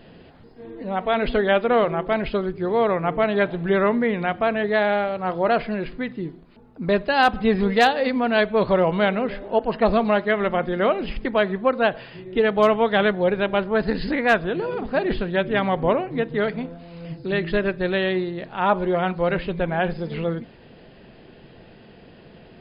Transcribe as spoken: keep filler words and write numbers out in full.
Να πάνε στο γιατρό, να πάνε στο δικηγόρο, να πάνε για την πληρωμή, να πάνε για να αγοράσουν σπίτι. Μετά από τη δουλειά ήμουν υποχρεωμένος, όπως καθόμουν και έβλεπα τηλεόραση, χτύπαγα την πόρτα, κύριε μπορώ καλέ μπορείτε να μας βοηθήσετε κάτι. Λέω ευχαρίστως, γιατί άμα μπορώ, γιατί όχι. Λέει ξέρετε, λέει αύριο αν μπορέσετε να έρθετε στο